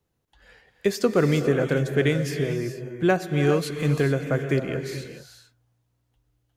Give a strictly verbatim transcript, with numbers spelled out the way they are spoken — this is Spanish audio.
Esto permite la transferencia de plásmidos entre las bacterias.